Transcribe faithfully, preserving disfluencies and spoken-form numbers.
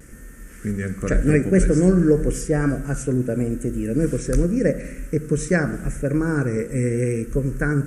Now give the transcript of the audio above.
Quindi ancora cioè, noi questo presto. Non lo possiamo assolutamente dire, noi possiamo dire e possiamo affermare eh, con tanto